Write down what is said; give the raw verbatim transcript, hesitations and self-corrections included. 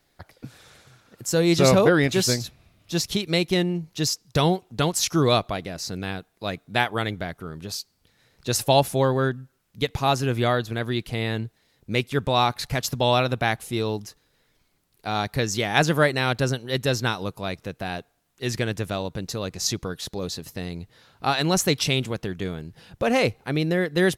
So you just so, hope, very interesting. Just, just keep making, just don't don't screw up, I guess, in that like that running back room. Just just fall forward, get positive yards whenever you can, make your blocks, catch the ball out of the backfield. Because uh, yeah, as of right now, it doesn't it does not look like that that is going to develop into like a super explosive thing, uh, unless they change what they're doing. But hey, I mean, there there's